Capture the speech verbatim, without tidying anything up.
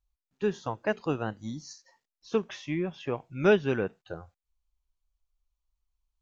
deux cent quatre-vingt-dix Saulxures-sur-Moselotte